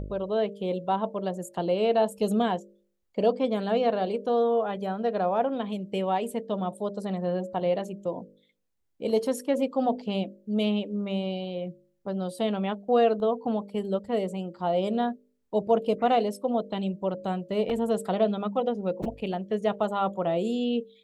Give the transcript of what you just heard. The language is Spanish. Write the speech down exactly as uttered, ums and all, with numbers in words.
acuerdo de que él baja por las escaleras, que es más, creo que allá en la vida real y todo, allá donde grabaron, la gente va y se toma fotos en esas escaleras y todo. El hecho es que así como que me, me, pues no sé, no me acuerdo como qué es lo que desencadena o por qué para él es como tan importante esas escaleras. No me acuerdo si fue como que él antes ya pasaba por ahí